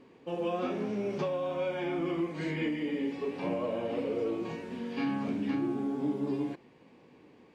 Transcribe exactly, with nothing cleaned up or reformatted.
One I'll make the past.